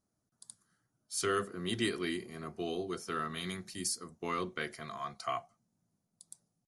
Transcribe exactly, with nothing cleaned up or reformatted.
Serve immediately in a bowl with the remaining piece of boiled bacon on top.